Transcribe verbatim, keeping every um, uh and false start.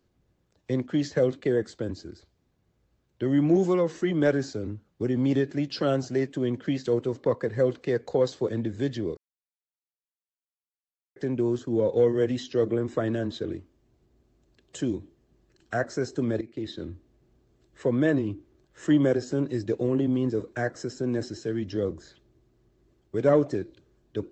increased healthcare expenses. The removal of free medicine would immediately translate to increased out-of-pocket healthcare costs for individuals and those who are already struggling financially. Two, access to medication. For many, free medicine is the only means of accessing necessary drugs. Without it, the